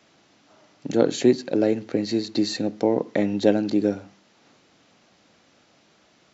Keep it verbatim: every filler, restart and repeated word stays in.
George Street Alain Francis de Singapore and Jalan Tiga